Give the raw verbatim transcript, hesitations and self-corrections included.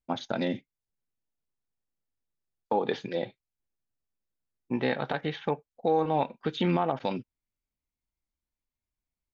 ましたね。そうですね。で、私そこの、プチマラソン